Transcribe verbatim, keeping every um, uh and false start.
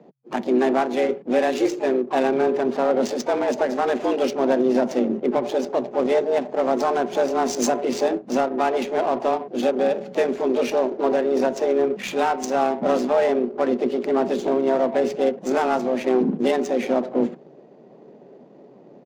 Takim najbardziej wyrazistym elementem całego systemu jest tak zwany fundusz modernizacyjny i poprzez odpowiednie wprowadzone przez nas zapisy zadbaliśmy o to, żeby w tym funduszu modernizacyjnym w ślad za rozwojem polityki klimatycznej Unii Europejskiej znalazło się więcej środków